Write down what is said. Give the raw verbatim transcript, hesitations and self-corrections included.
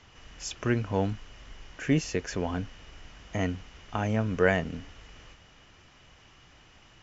Spring Home, three six one and Ayam Brand